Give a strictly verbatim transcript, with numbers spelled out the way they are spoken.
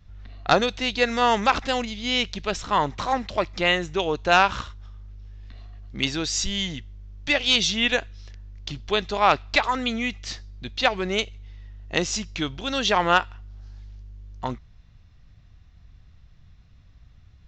A noter également Martin Olivier qui passera en trente-trois quinze de retard. Mais aussi Perrier-Gilles qui pointera à quarante minutes de Pierre Benet. Ainsi que Bruno Germain